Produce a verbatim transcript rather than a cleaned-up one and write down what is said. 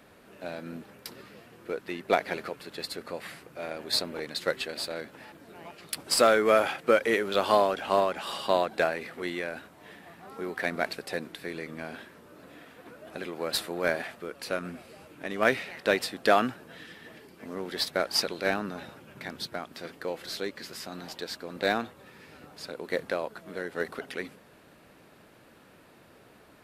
Um, but the black helicopter just took off uh, with somebody in a stretcher. So, so, uh, but it was a hard, hard, hard day. We uh, we all came back to the tent feeling uh, a little worse for wear. But um, anyway, day two done, and we're all just about to settle down. The camp's about to go off to sleep because the sun has just gone down. So it will get dark very, very quickly.